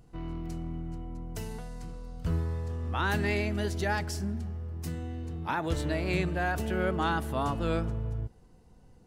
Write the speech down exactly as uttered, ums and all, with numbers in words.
My name is Jackson. I was named after my father.